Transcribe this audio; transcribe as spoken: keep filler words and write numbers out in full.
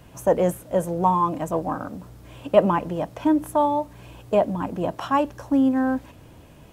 that is as long as a worm. It might be a pencil, it might be a pipe cleaner.